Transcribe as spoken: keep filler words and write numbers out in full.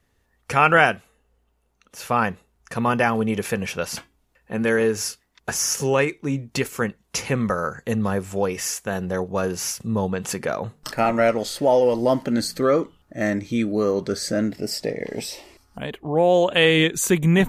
Conrad, it's fine. Come on down. We need to finish this. And there is a slightly different timbre in my voice than there was moments ago. Conrad will swallow a lump in his throat, and he will descend the stairs. All right, roll a signif-